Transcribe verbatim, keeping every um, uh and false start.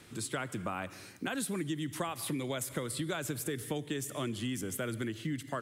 distracted by. And I just want to give you props from the West Coast. You guys have stayed focused on Jesus. That has been a huge part